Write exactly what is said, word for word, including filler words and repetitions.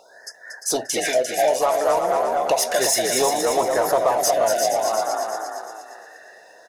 sind die Weltversammlung, das Präsidium und der Verbandsrat.